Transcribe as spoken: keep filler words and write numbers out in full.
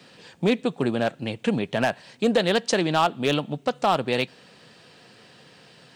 மீட்புக் குழுவினர் நேற்று மீட்டனர். இந்த நிலச்சரிவினால் மேலும் முப்பத்தாறு பேரை